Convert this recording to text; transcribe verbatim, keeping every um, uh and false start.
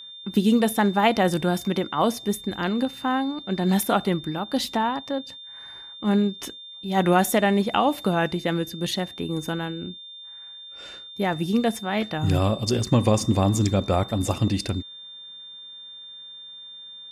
Wie ging das dann weiter? Also du hast mit dem Ausbisten angefangen und dann hast du auch den Blog gestartet und ja, du hast ja dann nicht aufgehört, dich damit zu beschäftigen, sondern ja, wie ging das weiter? Ja, also erstmal war es ein wahnsinniger Berg an Sachen, die ich dann